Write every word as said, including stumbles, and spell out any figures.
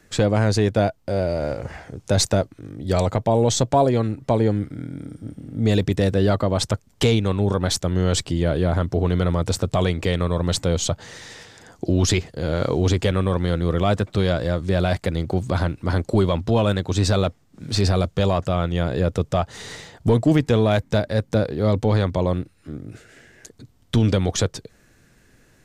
Vähän siitä tästä jalkapallossa paljon, paljon mielipiteitä jakavasta Keinonurmesta myöskin, ja, ja hän puhui nimenomaan tästä Talin Keinonurmesta, jossa uusi, uusi Keinonurmi on juuri laitettu ja, ja vielä ehkä niin kuin vähän, vähän kuivan puoleinen, kun sisällä, sisällä pelataan, ja, ja tota, voin kuvitella, että, että Joel Pohjanpalon tuntemukset